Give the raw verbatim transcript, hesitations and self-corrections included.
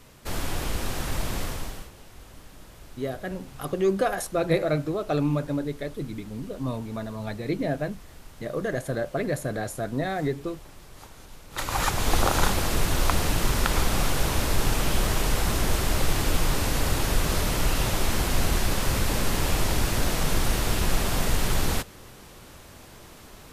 Ya kan aku juga sebagai orang tua kalau matematika itu bingung juga mau gimana mau ngajarinya kan. Ya udah dasar paling dasar-dasarnya gitu.